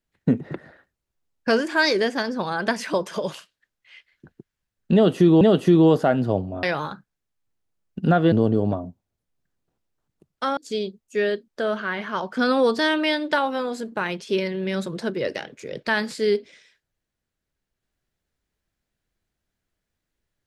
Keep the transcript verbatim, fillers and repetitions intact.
可是他也在三重啊，大桥头。你有去过？你有去过三重吗？有啊。那边很多流氓。呃，自己觉得还好，可能我在那边大部分都是白天，没有什么特别的感觉。但是